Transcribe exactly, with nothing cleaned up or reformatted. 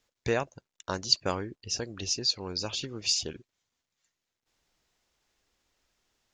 perdent un disparu et cinq blessés selon les archives officielles.